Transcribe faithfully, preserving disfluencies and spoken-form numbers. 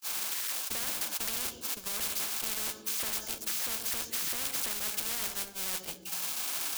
Bat, bi, bost, hiru, zazpi, zortzi, sei zenbakia eman didate.